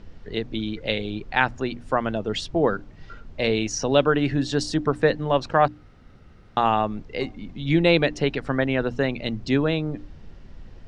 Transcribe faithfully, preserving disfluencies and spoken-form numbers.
it be a athlete from another sport, a celebrity who's just super fit and loves cross, um, it, you name it, take it from any other thing, and doing